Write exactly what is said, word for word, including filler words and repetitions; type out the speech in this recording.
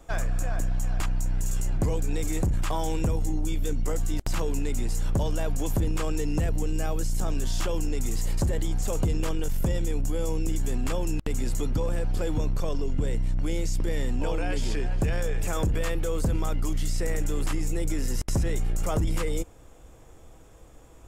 Broke nigga, I don't know who even birthed these hoe niggas. All that woofing on the net, well now it's time to show niggas. Steady talking on the fam and we don't even know niggas. But go ahead, play one call away, we ain't sparing no oh, that nigga. Shit dead. Count bandos in my Gucci sandals, these niggas is sick, probably hating.